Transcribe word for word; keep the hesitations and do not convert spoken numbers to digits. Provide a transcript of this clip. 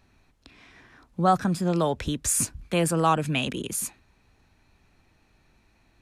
Welcome to the law, peeps. There's a lot of maybes.